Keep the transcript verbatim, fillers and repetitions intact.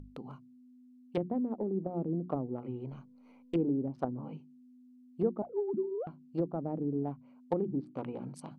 juttua. Ja tämä oli vaarin kaulaliina, Elida sanoi. Joka luudulla, joka värillä oli historiansa.